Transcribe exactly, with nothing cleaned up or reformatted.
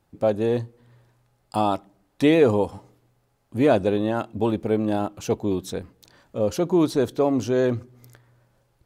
prípade a tie jeho vyjadrenia boli pre mňa šokujúce. Šokujúce v tom, že